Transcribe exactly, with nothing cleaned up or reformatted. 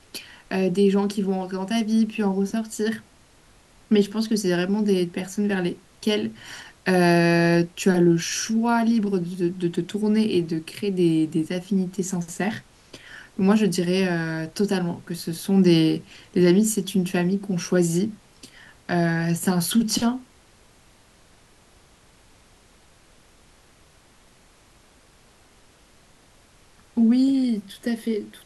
euh, des gens qui vont rentrer dans ta vie, puis en ressortir. Mais je pense que c'est vraiment des personnes vers lesquelles euh, tu as le choix libre de, de te tourner et de créer des, des affinités sincères. Moi, je dirais euh, totalement que ce sont des, des amis, c'est une famille qu'on choisit. Euh, c'est un soutien. Oui, tout à fait,